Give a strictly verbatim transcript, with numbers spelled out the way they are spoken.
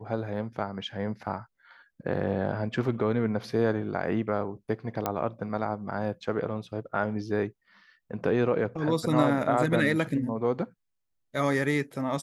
وهل هينفع مش هينفع. آه، هنشوف الجوانب النفسية للعيبة والتكنيكال على أرض الملعب معاه تشابي ألونسو هيبقى عامل إزاي. أنت إيه رأيك؟ تحب خلاص نقعد انا زي ما قاعدة انا قايل لك نشوف ان الموضوع ده؟ اه يا ريت انا